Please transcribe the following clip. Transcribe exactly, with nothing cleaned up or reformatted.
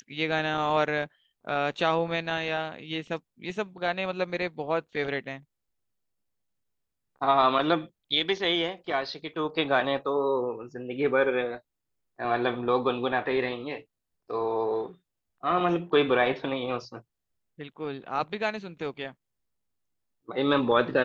ये गाना, और अ, चाहूं मैं ना, या ये सब ये सब गाने मतलब मेरे बहुत फेवरेट हैं। हाँ हाँ, मतलब ये भी सही है कि आशिकी टू के गाने तो जिंदगी भर अ, मतलब लोग गुनगुनाते ही रहेंगे। तो हाँ, मतलब कोई बुराई तो नहीं है उसमें। बिल्कुल। आप भी गाने सुनते हो क्या? भाई मैं बहुत